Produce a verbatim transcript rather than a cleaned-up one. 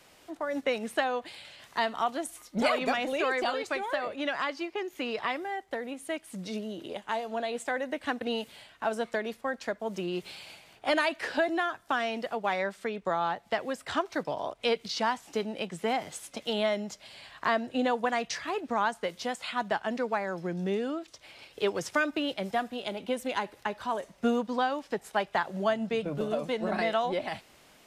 important things. So um, I'll just tell yeah, you my please, story really quick. Story. So, you know, as you can see, I'm a thirty-six G. I, when I started the company, I was a thirty-four triple D. And I could not find a wire-free bra that was comfortable. It just didn't exist. And, um, you know, when I tried bras that just had the underwire removed, it was frumpy and dumpy, and it gives me, I, I call it boob loaf. It's like that one big boob, boob in right. the middle. Yeah.